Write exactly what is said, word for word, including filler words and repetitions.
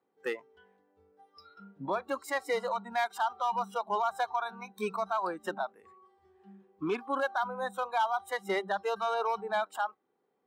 বৈঠক শেষে অধিনায়ক শান্ত অবশ্য খোলাসা করেননি কি কথা হয়েছে তাদের। মিরপুরে তামিমের সঙ্গে আলাপ শেষে জাতীয় দলের অধিনায়ক শান্ত